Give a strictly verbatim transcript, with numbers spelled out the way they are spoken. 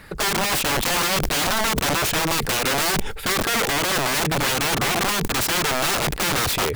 સરકારના શૌચાલય પાણીના પ્રદૂષણને કારણે ફેકલ ઓરલ લાઇટ દ્વારા રોગનો પ્રસાર ન અટકાવે છે.